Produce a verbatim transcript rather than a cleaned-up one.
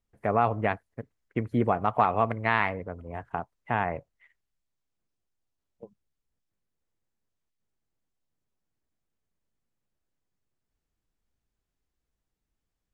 แต่ว่าผมอยากพิมพ์คีย์บอร์ดมากกว่าเพราะมันง่ายแบบนี้ครับใช่